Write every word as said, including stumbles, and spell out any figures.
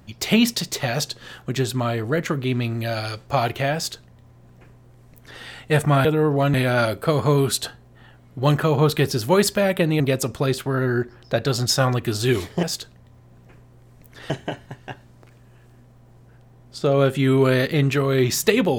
Taste Test, which is my retro gaming uh, podcast. If my other one uh, co-host, one co-host gets his voice back and then gets a place where that doesn't sound like a zoo. So if you uh, enjoy stable